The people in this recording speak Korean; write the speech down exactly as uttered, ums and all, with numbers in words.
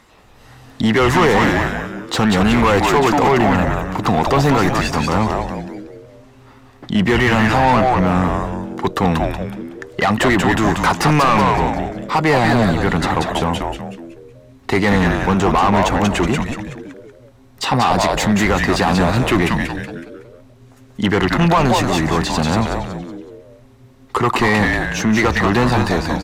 이별 후에 전 연인과의 추억을 떠올리면 보통 어떤 생각이 드시던가요? 이별이라는 상황을 보면 보통 양쪽이 모두 같은 마음으로 합의해야 하는 이별은 잘 없죠. 대개는 먼저 마음을 접은 쪽이 차마 아직 준비가 되지 않은 한쪽에게 이별을 통보하는 식으로 이루어지잖아요. 그렇게 준비가 덜 된 상태에서